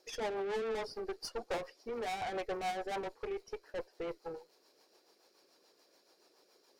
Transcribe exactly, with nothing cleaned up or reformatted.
Xun Yun muss in Bezug auf China eine gemeinsame Politik vertreten.